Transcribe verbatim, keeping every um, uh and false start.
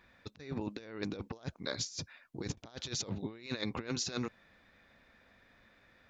the table there in the blackness, with patches of green and crimson